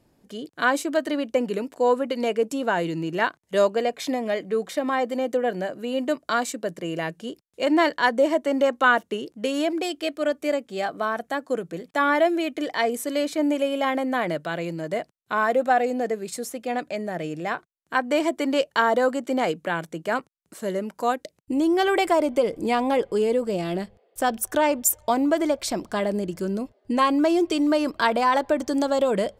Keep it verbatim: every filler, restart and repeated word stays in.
ആശുപത്രി വിട്ടെങ്കിലും കോവിഡ് നെഗറ്റീവായിരുന്നില്ല. രോഗലക്ഷണങ്ങൾ രൂക്ഷമായതിനെ തുടർന്ന് വീണ്ടും ആശുപത്രിയിലാക്കി. എന്നാൽ അദ്ദേഹത്തിന്റെ party D M D K പുറത്തിറക്കിയ വാർത്താക്കുറിപ്പിൽ താരം വീട്ടിൽ ഐസൊലേഷൻ നിലയിലാണെന്നാണ് പറയുന്നത്. ആരു പറയുന്നത് വിശ്വസിക്കണം എന്നറിയില്ല. അദ്ദേഹത്തിന്റെ ആരോഗ്യത്തിനായി പ്രാർത്ഥിക്കാം. Film coat. നിങ്ങളുടെ കരുത്തിൽ ഞങ്ങൾ ഉയരുകയാണ്. സബ്സ്ക്രൈബ്സ് ഒൻപത് ലക്ഷം കടന്നിരിക്കുന്നു. നന്മയും തിന്മയും അടയാളപ്പെടുത്തുന്നവരോട്